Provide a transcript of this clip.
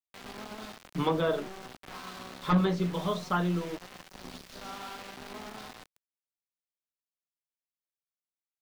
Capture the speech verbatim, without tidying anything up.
मगर हम में से बहुत सारे लोग